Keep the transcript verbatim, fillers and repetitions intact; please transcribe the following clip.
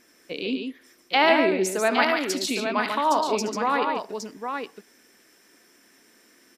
areas where my attitude, my heart wasn't right, wasn't right.